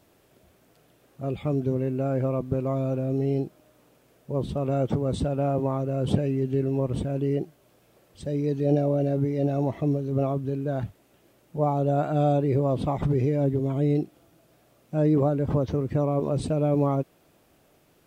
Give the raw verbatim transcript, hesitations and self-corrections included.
الحمد لله رب العالمين، والصلاة والسلام على سيد المرسلين سيدنا ونبينا محمد بن عبد الله وعلى آله وصحبه أجمعين. أيها الإخوة الكرام، السلام عليكم.